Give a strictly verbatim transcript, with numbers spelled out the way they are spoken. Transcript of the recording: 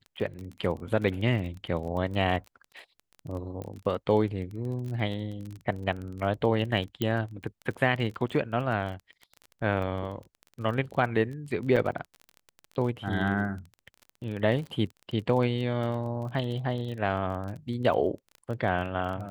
chuyện kiểu gia đình ấy, kiểu nhà ờ, vợ tôi thì cứ hay cằn nhằn nói tôi thế này kia. Mà thực, thực ra thì câu chuyện đó là ờ, nó liên quan đến rượu bia bạn ạ. Tôi thì À, ừ, đấy thì thì tôi ờ, hay hay là đi nhậu với cả là